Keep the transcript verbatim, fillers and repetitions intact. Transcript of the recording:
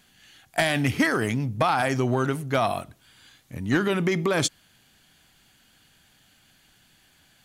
and hearing by the Word of God. And you're going to be blessed.